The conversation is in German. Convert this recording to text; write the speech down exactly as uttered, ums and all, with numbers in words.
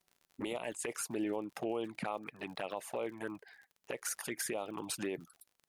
Mehr als sechs Millionen Polen kamen in den darauffolgenden sechs Kriegsjahren ums Leben.